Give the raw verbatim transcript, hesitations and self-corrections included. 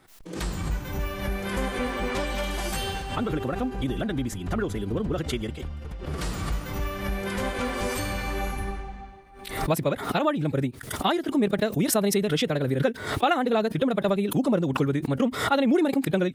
அன்பர்களுக்கு வணக்கம். இது லண்டன் பிபிசியின் தமிழோசையிலிருந்து வரும் உலகச் செய்தி அறிக்கை. வாசிப்பவர் அறவாழி இளம் பிரதி. ஆயிரத்திற்கும் மேற்பட்ட உயர் சாதனை செய்த ரஷ்ய தடகள வீரர்கள் பல ஆண்டுகளாக திட்டமிடப்பட்ட வகையில் ஊக்க மருந்து உட்கொள்வது மற்றும் அதனை மூடிமறைக்கும் திட்டங்களில்